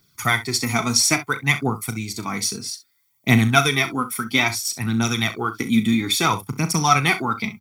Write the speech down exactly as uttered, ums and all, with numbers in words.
practice to have a separate network for these devices and another network for guests and another network that you do yourself. But that's a lot of networking.